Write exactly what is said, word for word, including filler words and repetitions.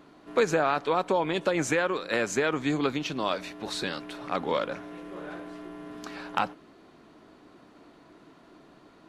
Pois é, atualmente está em zero vírgula vinte e nove por cento agora.